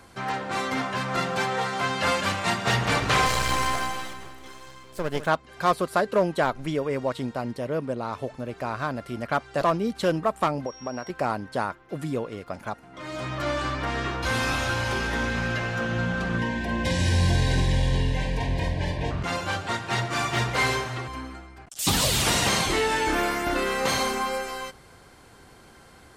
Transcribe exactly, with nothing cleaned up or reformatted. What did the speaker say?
สวัสดีครับข่าวสดสายตรงจาก วี โอ เอ วอชิงตันจะเริ่มเวลา หกนาฬิกาห้านาทีนะครับแต่ตอนนี้เชิญรับฟังบทบรรณาธิการจาก วี โอ เอ ก่อนครับ